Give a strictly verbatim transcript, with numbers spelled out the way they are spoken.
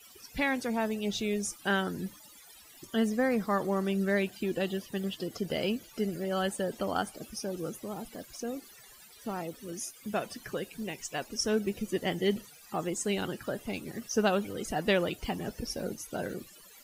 his parents are having issues. Um, it's very heartwarming, very cute. I just finished it today. Didn't realize that the last episode was the last episode. So I was about to click next episode because it ended, obviously, on a cliffhanger. So that was really sad. There are like ten episodes that are